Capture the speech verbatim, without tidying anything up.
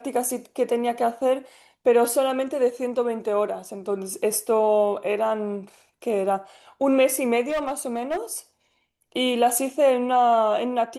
prácticas que tenía que hacer, pero solamente de ciento veinte horas. Entonces, esto eran, ¿qué era? Un mes y medio más o menos. Y las hice en una, en una